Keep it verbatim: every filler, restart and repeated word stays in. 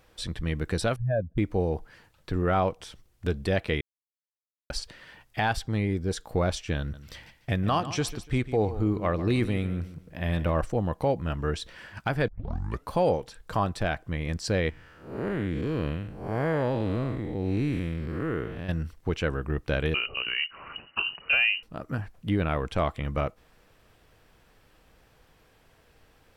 interesting to me because I've had people throughout the decade ask me this question, and not, not just, just the people, people who are leaving and are former cult members. I've had the cult contact me and say, and whichever group that is, uh, you and I were talking about